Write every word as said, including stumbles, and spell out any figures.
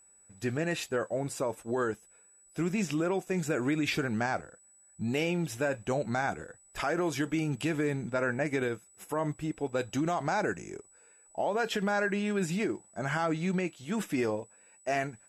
diminish their own self-worth through these little things that really shouldn't matter. Names that don't matter. Titles you're being given that are negative from people that do not matter to you. All that should matter to you is you and how you make you feel and